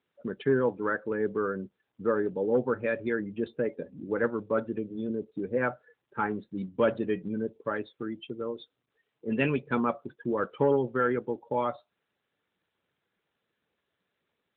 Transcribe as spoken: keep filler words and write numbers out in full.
material, direct labor, and variable overhead here. You just take the, whatever budgeted units you have times the budgeted unit price for each of those. And then we come up to our total variable cost.